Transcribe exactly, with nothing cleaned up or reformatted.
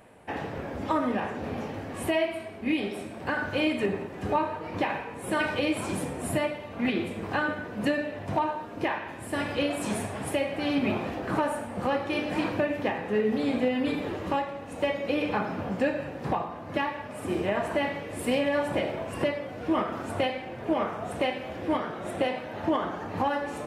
On y va. sept, huit, un et deux, trois, quatre, cinq et six, sept, huit, un, deux, trois, quatre, cinq et six, sept et huit, cross, rock et triple quatre, demi, demi, rock, step et un, deux, trois, quatre, c'est leur step, c'est leur step, step, point, step, point, step, point, step, point, rock,